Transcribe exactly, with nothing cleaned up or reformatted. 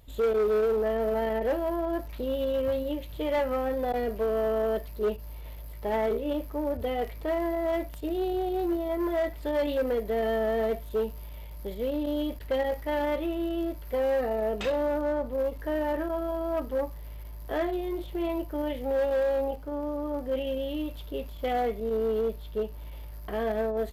Сіли малородки, у їх червонободки, стали куда ктати, немецу їм дати. Житка, карітка, бобу, коробу, а яншменьку, жменьку, гречки, чадички, а